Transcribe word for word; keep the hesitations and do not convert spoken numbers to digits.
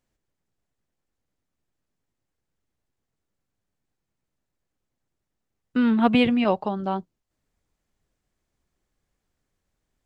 Hmm, haberim yok ondan.